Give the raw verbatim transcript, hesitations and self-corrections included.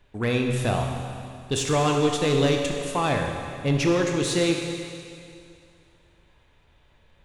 Rain fell. The straw in which they lay took fire, and George was saved